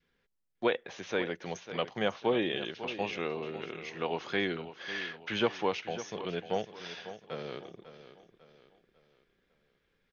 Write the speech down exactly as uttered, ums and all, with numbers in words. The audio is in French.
Ouais, c'est ça exactement. C'était ma première fois et franchement, je, je le referai euh, plusieurs fois, je pense, honnêtement. Euh,